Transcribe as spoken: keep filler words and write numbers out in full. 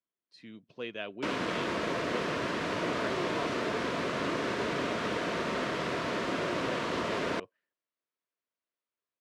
to play that win game.